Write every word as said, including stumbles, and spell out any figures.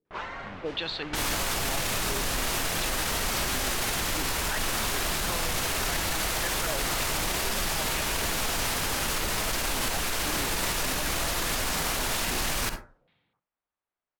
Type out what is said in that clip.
But just so you know.